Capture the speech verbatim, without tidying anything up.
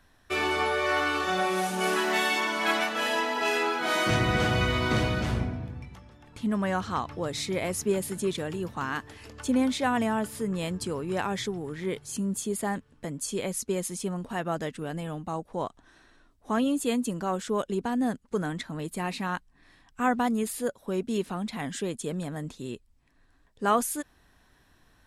听众朋友好，我是 S B S 记者丽华。今天是二零二四年九月二十五日，星期三。本期 S B S 新闻快报的主要内容包括：黄英贤警告说，黎巴嫩不能成为加沙；阿尔巴尼斯回避房产税减免问题；劳斯